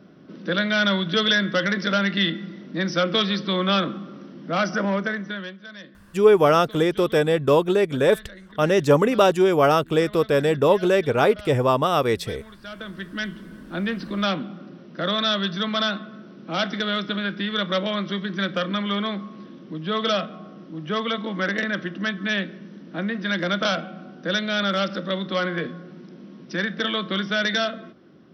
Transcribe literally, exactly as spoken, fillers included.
తెలంగాణ ఉద్యోగులను ప్రకటించడానికి నేను సంతోషిస్తూ ఉన్నాను. రాష్ట్రం అవతరించిన వెంటనే બાજુએ વળાંક લે તો તેને ડોગલેગ લેફ્ટ અને જમણી બાજુએ વળાંક લે તો તેને ડોગલેગ રાઇટ કહેવામાં આવે છે. ఫిట్మెంట్ అందించుకున్నాం. కరోనా విజృంభణ ఆర్థిక వ్యవస్థ మీద తీవ్ర ప్రభావం చూపించిన తరుణంలోనూ ఉద్యోగుల ఉద్యోగులకు మెరుగైన ఫిట్మెంట్నే అందించిన ఘనత తెలంగాణ రాష్ట్ర ప్రభుత్వానిదే. చరిత్రలో తొలిసారిగా